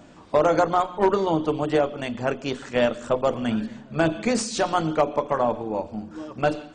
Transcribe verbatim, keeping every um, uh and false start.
और अगर मैं उड़ लूं तो मुझे अपने घर की खैर खबर नहीं, मैं किस चमन का पकड़ा हुआ हूं, मैं